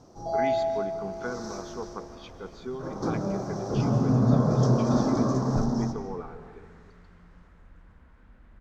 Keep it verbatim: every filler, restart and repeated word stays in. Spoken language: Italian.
Rispoli conferma la sua partecipazione anche per le cinque edizioni successive del tappeto volante.